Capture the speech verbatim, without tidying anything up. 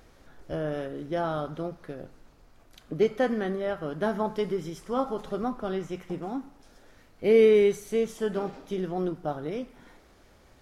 Euh, il y a donc euh, des tas de manières d'inventer des histoires autrement qu'en les écrivant. Et c'est ce dont ils vont nous parler.